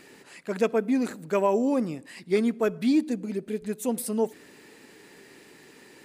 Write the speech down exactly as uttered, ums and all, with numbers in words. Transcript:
Когда побил их в Гаваоне, и они побиты были пред лицом сынов